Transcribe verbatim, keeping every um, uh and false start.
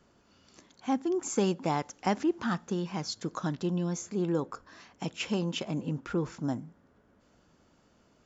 Having said that, every party has to continuously look at change and improvement.